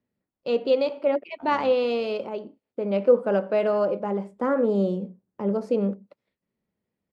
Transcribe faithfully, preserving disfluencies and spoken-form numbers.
Eh, tiene, creo que va, eh, ay, tendría que buscarlo, pero eh, Balastami, algo sin.